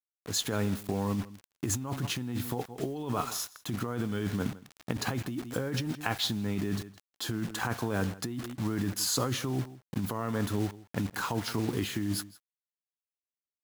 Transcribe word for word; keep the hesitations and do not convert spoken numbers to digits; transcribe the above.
Australian Forum is an opportunity for all of us to grow the movement and take the urgent action needed to tackle our deep-rooted social, environmental and cultural issues